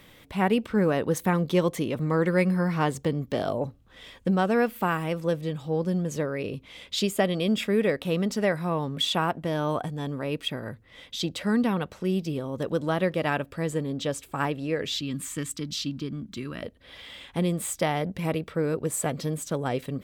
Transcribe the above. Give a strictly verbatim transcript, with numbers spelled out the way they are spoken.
Patty Pruitt was found guilty of murdering her husband, Bill. The mother of five lived in Holden, Missouri. She said an intruder came into their home, shot Bill, and then raped her. She turned down a plea deal that would let her get out of prison in just five years. She insisted she didn't do it. And instead, Patty Pruitt was sentenced to life in